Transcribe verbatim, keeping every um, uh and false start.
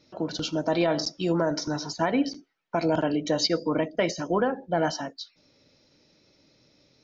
recursos materials i humans necessaris per la realització correcta i segura de l'assaig.